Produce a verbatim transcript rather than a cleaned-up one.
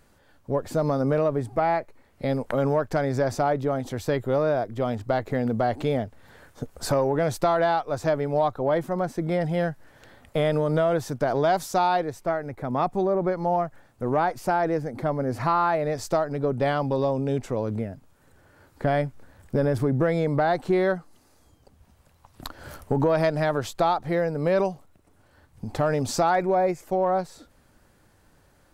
Worked some on the middle of his back, and, and worked on his S I joints or sacroiliac joints back here in the back end. So, so we're going to start out, let's have him walk away from us again here. And we'll notice that that left side is starting to come up a little bit more. The right side isn't coming as high, and it's starting to go down below neutral again. Okay? Then as we bring him back here, we'll go ahead and have her stop here in the middle and turn him sideways for us.